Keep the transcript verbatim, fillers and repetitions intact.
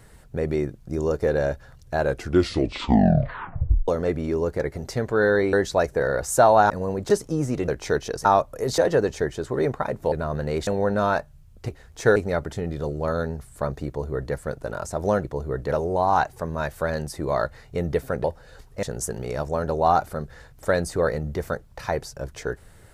Maybe you look at a at a traditional church, or maybe you look at a contemporary church like they're a sellout. And when we just easy to other churches, out judge other churches, we're being prideful denomination. We're not t- taking the opportunity to learn from people who are different than us. I've learned people who are a lot from my friends who are in different nations than me. I've learned a lot from friends who are in different types of church.